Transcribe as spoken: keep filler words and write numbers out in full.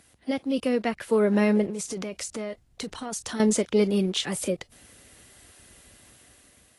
"Let me go back for a moment, Mister Dexter, to past times at Gleninch," I said.